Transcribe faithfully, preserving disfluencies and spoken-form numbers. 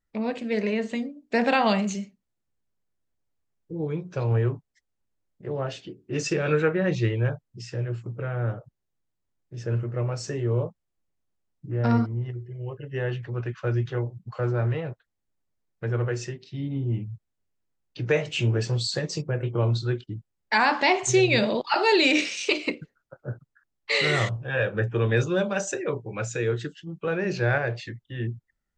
Oh, que beleza, hein? Vai pra onde? Ou então, eu, eu acho que esse ano eu já viajei, né? Esse ano eu fui para esse ano eu fui para Maceió e Ah, aí eu tenho outra viagem que eu vou ter que fazer que é o, o casamento, mas ela vai ser aqui, aqui pertinho, vai ser uns cento e cinquenta quilômetros daqui. ah, E pertinho, aí, logo ali. não, é, mas pelo menos não é Maceió, pô. Maceió eu tive que me planejar, tive que